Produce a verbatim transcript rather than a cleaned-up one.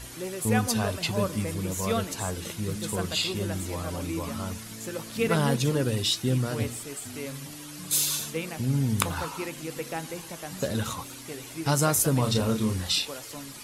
Les deseamos lo mejor. Bendiciones desde Santa Cruz de la Sierra, Bolivia. Se los quiere mucho. Pues este دینا گفتم که yo te cante esta canción. خیلی خوب. از دست ماجرا دور نشی.